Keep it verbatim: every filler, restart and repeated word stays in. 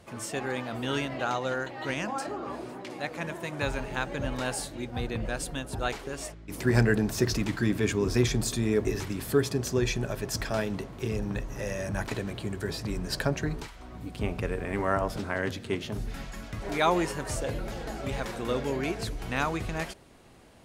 considering a million dollar grant. That kind of thing doesn't happen unless we've made investments like this. The three hundred sixty degree visualization studio is the first installation of its kind in an academic university in this country. You can't get it anywhere else in higher education. We always have said we have global reach. Now we can actually